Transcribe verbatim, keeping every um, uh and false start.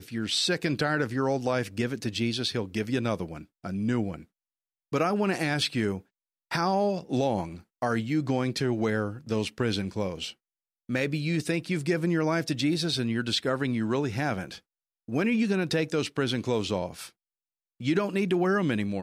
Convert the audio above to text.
If you're sick and tired of your old life, give it to Jesus. He'll give you another one, a new one. But I want to ask you, how long are you going to wear those prison clothes? Maybe you think you've given your life to Jesus and you're discovering you really haven't. When are you going to take those prison clothes off? You don't need to wear them anymore.